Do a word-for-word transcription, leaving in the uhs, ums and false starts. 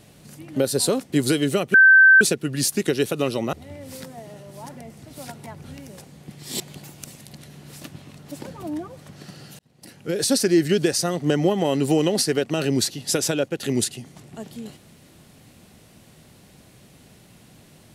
Ben c'est ça. Puis vous avez vu en plus la publicité que j'ai faite dans le journal. Euh, euh, ouais, ben c'est ça, je vais la regarder. C'est quoi ton nom? Euh, ça, c'est des vieux descentes, mais moi, mon nouveau nom, c'est Vêtements Rimouski. Ça, ça l'appelle Rimouski. OK.